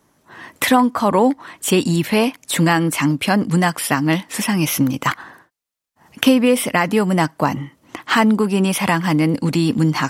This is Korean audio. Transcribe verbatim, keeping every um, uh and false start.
트렁커로 제이 회 중앙장편 문학상을 수상했습니다. 케이비에스 라디오 문학관, 한국인이 사랑하는 우리 문학,